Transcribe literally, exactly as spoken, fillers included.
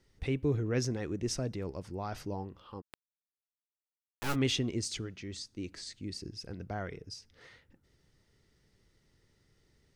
people who resonate with this ideal of lifelong harmony. Our mission is to reduce the excuses and the barriers.